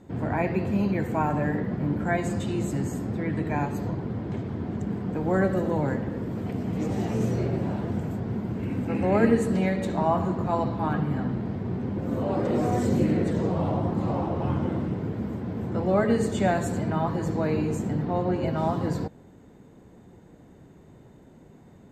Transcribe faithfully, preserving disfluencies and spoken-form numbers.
For I became your father in Christ Jesus through the gospel. The word of the Lord. The Lord is near to all who call upon him. The Lord is near to all who call upon him. The Lord is just in all his ways and holy in all his ways.